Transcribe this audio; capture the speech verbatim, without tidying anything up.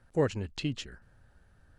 Fortunate teacher.